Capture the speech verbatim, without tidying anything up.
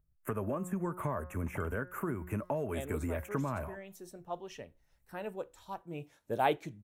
For the ones who work hard to ensure their crew can always go the extra mile. Experiences in publishing, kind of what taught me that I could